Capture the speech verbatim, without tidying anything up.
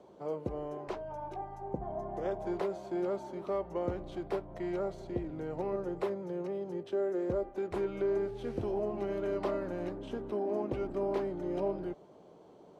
ਹਵਾ ਮੈਂ ਤੇ ਦੱਸਿਆ ਸੀ ਖਾਬਾਂ ਚ ਤੱਕਿਆ ਸੀ ਲੈ ਹੁਣ ਦਿਨ ਵੀ ਨੀ ਚੜਿਆ ਤੇ ਦਿਲ ਚ ਤੂੰ ਮੇਰੇ ਮਨ ਚ ਤੂੰ ਜਦੋਂ ਹੀ ਨੀ ਹੁੰਦੀ